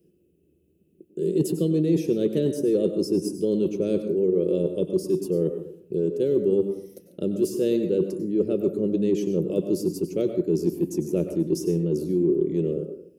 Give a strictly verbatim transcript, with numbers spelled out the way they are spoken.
It's a combination. I can't say opposites don't attract or uh, opposites are uh, terrible. I'm just saying that you have a combination of opposites attract, because if it's exactly the same as you, you know,